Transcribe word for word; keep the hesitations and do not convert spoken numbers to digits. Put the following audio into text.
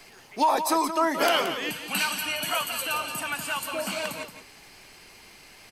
One, two, three. When I was dead broke, I used to always tell myself I'm a